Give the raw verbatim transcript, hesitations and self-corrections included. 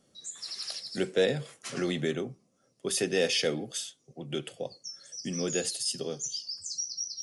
Le père, Louis Belleau, possédait à Chaource, route de Troyes, une modeste cidrerie.